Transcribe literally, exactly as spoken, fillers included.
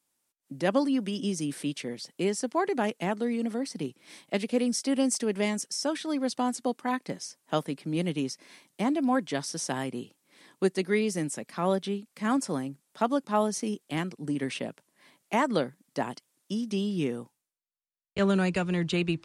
W B E Z Features is supported by Adler University, educating students to advance socially responsible practice, healthy communities, and a more just society. With degrees in psychology, counseling, public policy, and leadership. Adler dot e d u. Illinois Governor J B